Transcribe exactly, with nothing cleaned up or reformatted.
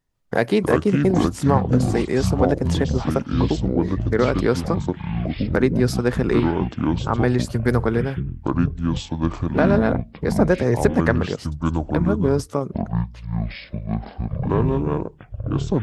اكيد اكيد اكيد مش هتسمعه. أكيد بس مش يا اسطى بقول هتسمعه، لك، انت شايف اللي بس حصل في الجروب يس بقول لك أنت دلوقتي يا شايف اللي اسطى؟ حصل في فريد الجروب يا اسطى داخل ايه؟ دلوقتي يا اسطى؟ عمال يشتم فينا كلنا. فريد يا اسطى داخل لا لا لا لا إيه؟ يا اسطى، ده سيبنا عمال نكمل يا يشتم اسطى. بينا المهم كلنا. يا اسطى، فريد يا اسطى داخل لا لا لا لا يا اسطى